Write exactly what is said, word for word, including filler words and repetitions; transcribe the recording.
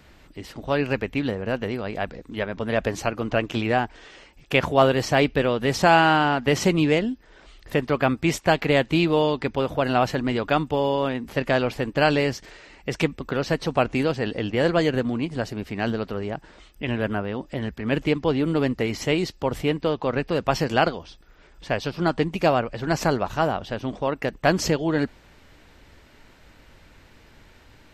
es un juego irrepetible, de verdad te digo. Ya me pondré a pensar con tranquilidad qué jugadores hay, pero de esa de ese nivel, centrocampista creativo que puede jugar en la base del mediocampo, cerca de los centrales. Es que Kroos ha hecho partidos, el, el día del Bayern de Múnich, la semifinal del otro día, en el Bernabéu, en el primer tiempo dio un noventa y seis por ciento correcto de pases largos. O sea, eso es una auténtica bar- es una salvajada. O sea, es un jugador que tan seguro en el